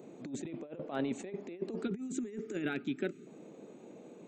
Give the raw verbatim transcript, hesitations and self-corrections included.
दूसरे पर पानी फेंकते तो कभी उसमें तैराकी करते।